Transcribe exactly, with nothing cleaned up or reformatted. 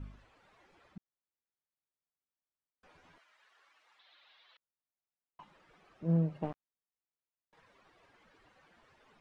إمم، ف